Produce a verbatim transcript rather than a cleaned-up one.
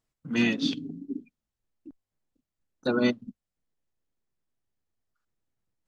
ماشي. تمام.